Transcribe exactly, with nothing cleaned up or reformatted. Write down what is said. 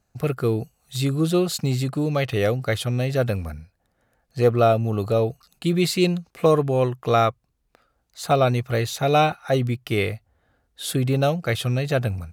फोरखौ जिगुजौ स्निजिगु मायथाइयाव गायसननाय जादोंमोन, जेब्ला मुलुगाव गिबिसिन फ्ल'रबल क्लाब, सालानिफ्राय साला आइ बि के, स्वीडोनआव गायसननाय जादोंमोन।